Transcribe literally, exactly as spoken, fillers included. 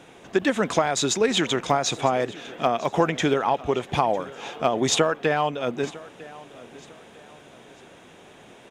The different classes, lasers are classified uh, according to their output of power. Uh, we start down, uh, this